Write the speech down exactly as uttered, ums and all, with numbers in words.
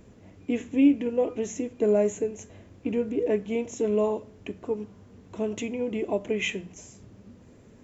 If we do not receive the licence, it will be against the law to continue the operations